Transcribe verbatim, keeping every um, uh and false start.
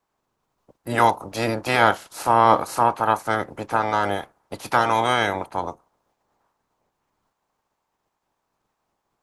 Yok, di- diğer sağ sağ tarafta bir tane hani iki tane oluyor ya yumurtalık.